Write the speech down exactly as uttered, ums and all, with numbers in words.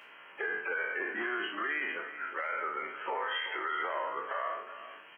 It, uh, it used reason rather than force to resolve the problem.